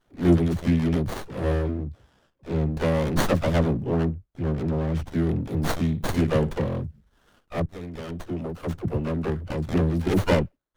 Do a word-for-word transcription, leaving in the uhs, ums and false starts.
moving a few units, um, and, uh, and stuff I haven't learned, you know, in the last year, and, and see, see about uh, uh, getting down to a more comfortable number. Uh, you know, is, is that